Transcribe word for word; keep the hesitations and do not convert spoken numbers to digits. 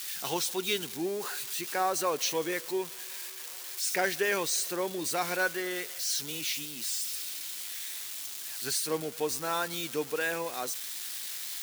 A Hospodin Bůh přikázal člověku, z každého stromu zahrady smíš jíst. Ze stromu poznání dobrého a